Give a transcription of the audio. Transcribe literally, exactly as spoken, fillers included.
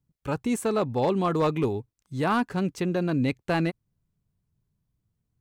ಪ್ರತೀ ಸಲ ಬೌಲ್ ಮಾಡ್ವಾಗ್ಲೂ ಯಾಕ್ ಹಂಗ್ ಚೆಂಡನ್ನ ನೆಕ್ತಾನೆ?